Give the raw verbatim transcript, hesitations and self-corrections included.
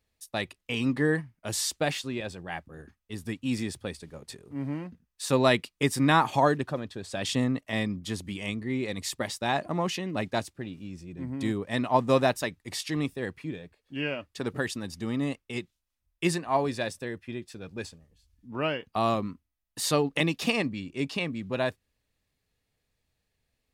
like anger, especially as a rapper, is the easiest place to go to. Mm-hmm. So like, it's not hard to come into a session and just be angry and express that emotion. Like that's pretty easy to mm-hmm. do. And although that's like extremely therapeutic yeah. to the person that's doing it, it isn't always as therapeutic to the listeners. Right. Um. So, and it can be, it can be, but I